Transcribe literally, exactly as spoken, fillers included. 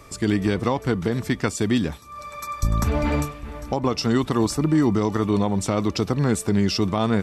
Lige Evrope Benfica Sevilla. Oblačno jutro u Srbiji, u Beogradu, Novom Sadu četrnaest, Nišu dvanaest,